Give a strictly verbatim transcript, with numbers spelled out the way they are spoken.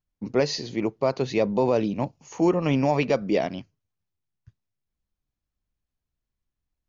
Complesso e sviluppatosi a Bovalino furono i Nuovi Gabbiani.